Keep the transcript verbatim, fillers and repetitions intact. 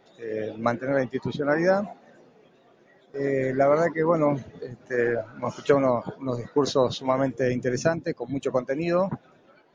eh, mantener la institucionalidad. Eh, la verdad que, bueno, este, hemos escuchado unos, unos discursos sumamente interesantes, con mucho contenido.